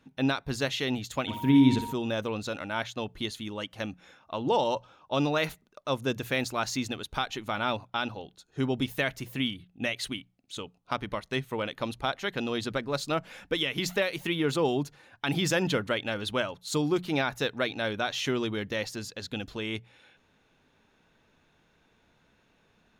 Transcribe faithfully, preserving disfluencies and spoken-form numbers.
in that position. He's twenty-three, he's a full Netherlands international. P S V like him a lot. On the left of the defence last season, it was Patrick van Aanholt, who will be thirty-three next week. So happy birthday for when it comes, Patrick. I know he's a big listener. But yeah, he's thirty-three years old and he's injured right now as well. So looking at it right now, that's surely where Dest is, is going to play.